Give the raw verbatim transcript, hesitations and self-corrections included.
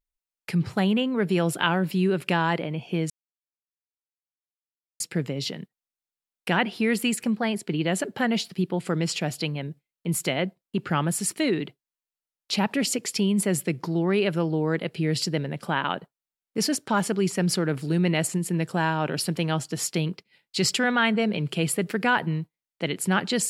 Complaining reveals our view of God and His provision. God hears these complaints, but He doesn't punish the people for mistrusting Him. Instead, He promises food. Chapter sixteen says the glory of the Lord appears to them in the cloud. This was possibly some sort of luminescence in the cloud or something else distinct, just to remind them, in case they'd forgotten, that it's not just